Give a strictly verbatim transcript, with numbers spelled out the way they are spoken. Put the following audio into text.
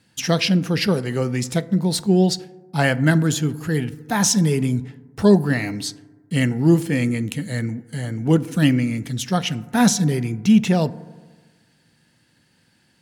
Construction, for sure. They go to these technical schools. I have members who have created fascinating programs in roofing and, and, and wood framing and construction. Fascinating, detailed